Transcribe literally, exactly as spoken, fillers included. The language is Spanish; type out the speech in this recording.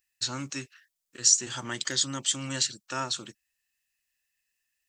Interesante. Este, Jamaica es una opción muy acertada, sobre